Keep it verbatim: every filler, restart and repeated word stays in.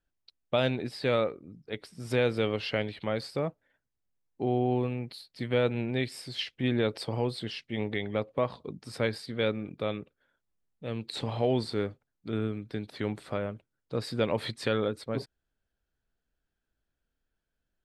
Bayern ist ja ex sehr, sehr wahrscheinlich Meister. Und die werden nächstes Spiel ja zu Hause spielen gegen Gladbach. Das heißt, sie werden dann ähm, zu Hause ähm, den Triumph feiern, dass sie dann offiziell als Meister.